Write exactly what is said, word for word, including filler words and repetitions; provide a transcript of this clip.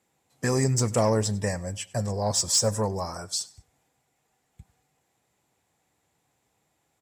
Billions of dollars in damage and the loss of several lives.